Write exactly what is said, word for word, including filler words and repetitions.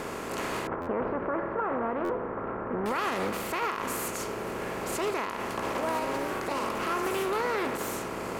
Here's your first one. Ready? Run fast. Say that. Run fast. How many words?